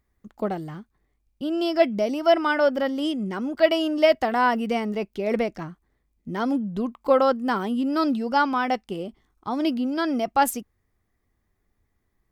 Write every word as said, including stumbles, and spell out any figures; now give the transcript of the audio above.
ಕೊಡಲ್ಲ. ಇನ್ನೀಗ ಡೆಲಿವರ್ ಮಾಡೋದ್ರಲ್ಲಿ ನಮ್ಕಡೆಯಿಂದ್ಲೇ ತಡ ಆಗಿದೆ ಅಂದ್ರೆ ಕೇಳ್ಬೇಕಾ? ನಮ್ಗ್ ದುಡ್ಡ್ ಕೊಡೋದ್ನ ಇನ್ನೊಂದ್ ಯುಗ ಮಾಡಕ್ಕೆ ಅವ್ನಿಗ್ ಇನ್ನೊಂದ್ ನೆಪ ಸಿಕ್